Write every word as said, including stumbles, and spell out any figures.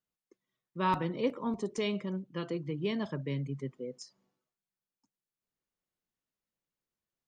Wa bin ik om te tinken dat ik de ienige bin dy't it wit.